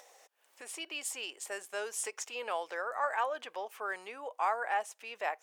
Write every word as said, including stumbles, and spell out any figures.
The C D C says those sixty and older are eligible for a new R S V vaccine.